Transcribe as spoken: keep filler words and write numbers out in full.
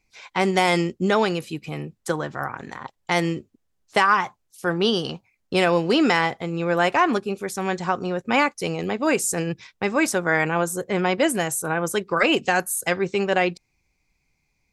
and then knowing if you can deliver on that. And that for me, you know, when we met and you were like, I'm looking for someone to help me with my acting and my voice and my voiceover, and I was in my business, and I was like, great, that's everything that I do.